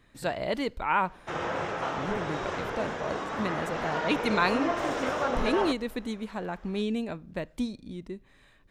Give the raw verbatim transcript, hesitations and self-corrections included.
så er det bare, vi løber efter en bold. Men altså, der er rigtig mange penge i det, fordi vi har lagt mening og værdi i det.